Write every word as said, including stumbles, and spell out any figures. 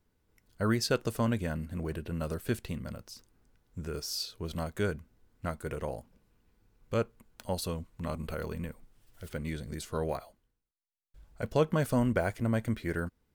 I reset the phone again and waited another fifteen minutes. This was not good. Not good at all. But also not entirely new. I've been using these for a while. I plugged my phone back into my computer